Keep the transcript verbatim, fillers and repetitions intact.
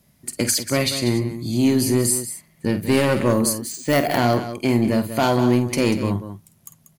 expression uses the variables set out in the following table.